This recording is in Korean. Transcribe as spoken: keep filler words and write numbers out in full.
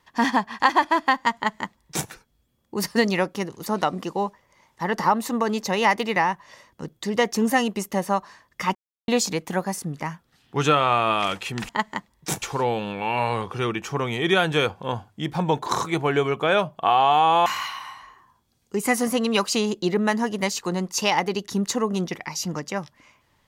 우선은 이렇게 웃어 넘기고 바로 다음 순번이 저희 아들이라 뭐 둘 다 증상이 비슷해서 같이 진료실에 들어갔습니다. 보자 김 초롱. 어, 그래 우리 초롱이 이리 앉아요. 어, 입 한번 크게 벌려볼까요? 아. 의사 선생님 역시 이름만 확인하시고는 제 아들이 김초롱인 줄 아신 거죠?